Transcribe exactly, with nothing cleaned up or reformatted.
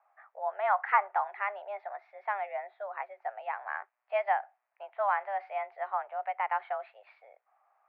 我没有看懂它里面什么时尚的元素还是怎么样嘛。接着你做完这个实验之后，你就会被带到休息室，